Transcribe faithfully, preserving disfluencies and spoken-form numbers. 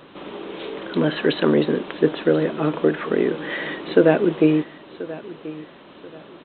unless for some reason it's, it's really awkward for you. So that would be, so that would be, so that would be.